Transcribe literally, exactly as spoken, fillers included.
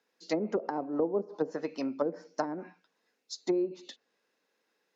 tend to have lower specific impulse than staged